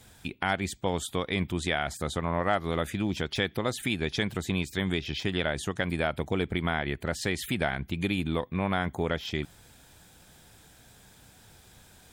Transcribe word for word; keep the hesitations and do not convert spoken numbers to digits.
ha risposto entusiasta. Sono onorato della fiducia, accetto la sfida. Il centrosinistra invece sceglierà il suo candidato con le primarie tra sei sfidanti. Grillo non ha ancora scelto